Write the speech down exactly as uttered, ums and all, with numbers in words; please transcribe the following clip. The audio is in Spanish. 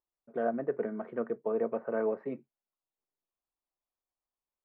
claramente, pero me imagino que podría pasar algo así.